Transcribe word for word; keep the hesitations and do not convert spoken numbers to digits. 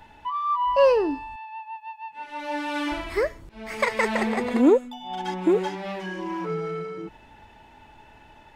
Hmm. Huh? Hmm? Hmm?